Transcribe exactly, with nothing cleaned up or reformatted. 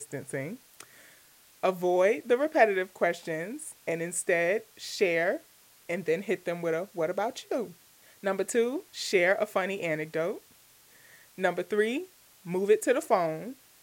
distancing. Avoid the repetitive questions and instead share and then hit them with a what about you? Number two, share a funny anecdote. Number three, move it to the phone.